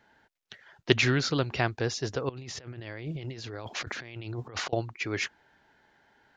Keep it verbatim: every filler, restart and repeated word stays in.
The Jerusalem campus is the only seminary in Israel for training Reform Jewish